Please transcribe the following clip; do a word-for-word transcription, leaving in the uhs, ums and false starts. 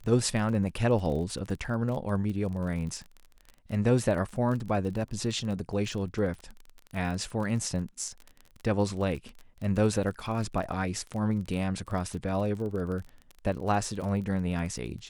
those found in the kettle holes of the terminal or medial moraines, and those that are formed by the deposition of the glacial drift, as, for instance, Devil's Lake, and those that are caused by ice forming dams across the valley of a river that lasted only during the Ice Age.